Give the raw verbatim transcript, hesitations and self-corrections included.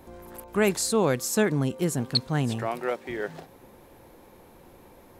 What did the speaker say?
Greg's sword certainly isn't complaining. Stronger up here.